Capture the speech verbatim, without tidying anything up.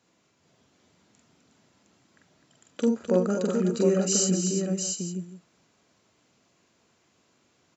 топ богатых людей россии